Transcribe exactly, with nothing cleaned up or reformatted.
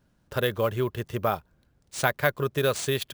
ଥରେ ଗଢ଼ି ଉଠିଥିବା ଶାଖାକୃତିର ସିଷ୍ଟ